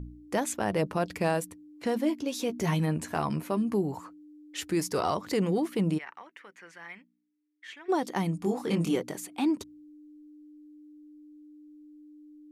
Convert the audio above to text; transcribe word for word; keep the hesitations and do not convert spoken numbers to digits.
Das war der Podcast Verwirkliche deinen Traum vom Buch. Spürst du auch den Ruf in dir, Autor zu sein? Schlummert ein Buch in dir, das endlich